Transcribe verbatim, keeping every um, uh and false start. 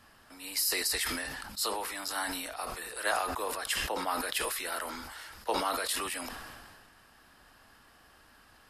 miejsce jesteśmy zobowiązani, aby reagować, pomagać ofiarom, pomagać ludziom.